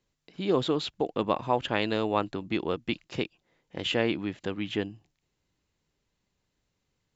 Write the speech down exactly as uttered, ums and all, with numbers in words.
he also spoke about how China wants to build a big cake and share it with the region